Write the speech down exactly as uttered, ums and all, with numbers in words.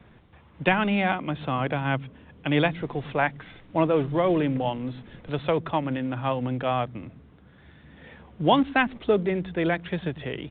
Down here at my side I have an electrical flex, one of those rolling ones that are so common in the home and garden. Once that's plugged into the electricity,